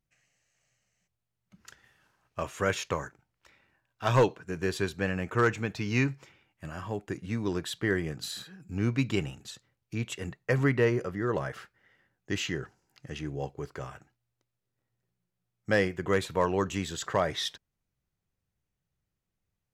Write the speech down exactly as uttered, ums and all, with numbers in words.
A fresh start. I hope that this has been an encouragement to you, and I hope that you will experience new beginnings each and every day of your life this year as you walk with God. May the grace of our Lord Jesus Christ,